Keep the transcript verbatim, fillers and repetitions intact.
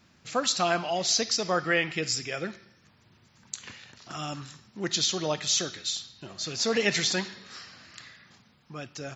First time, all six of our grandkids together, um, which is sort of like a circus. You know, so it's sort of interesting. But uh,